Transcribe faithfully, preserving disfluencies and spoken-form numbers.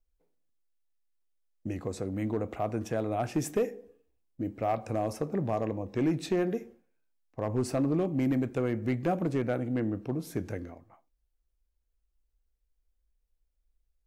మీకోసం మేము కూడా ప్రార్థన చేయాలని ఆశిస్తే మీ ప్రార్థన అవసరతలు భారాలు మాకు తెలియచేయండి. ప్రభు సన్నిధిలో మీ నిమిత్తమై విజ్ఞాపన చేయడానికి మేము ఇప్పుడు సిద్ధంగా ఉన్నాం.